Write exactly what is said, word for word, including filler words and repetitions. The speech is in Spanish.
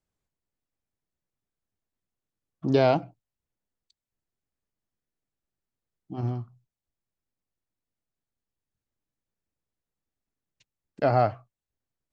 Ya. Ujú. Ajá.